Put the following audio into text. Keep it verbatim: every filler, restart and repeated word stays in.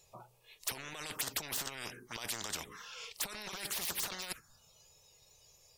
정말로 뒤통수를 맞은 거죠. 천구백칠십삼 년